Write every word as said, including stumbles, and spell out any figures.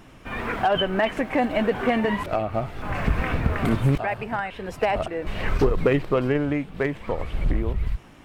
Oh, the Mexican Independence. Uh-huh. Mm-hmm. Right behind in the statue. Uh, well, baseball, Little League baseball field.